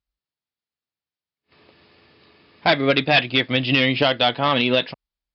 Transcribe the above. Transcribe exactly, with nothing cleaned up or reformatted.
Hi everybody, Patrick here from Engineering Shock dot com and Electronics.